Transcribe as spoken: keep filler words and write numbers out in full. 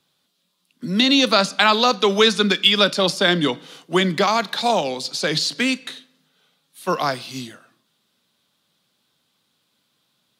Many of us, and I love the wisdom that Eli tells Samuel, when God calls, say, speak, for I hear.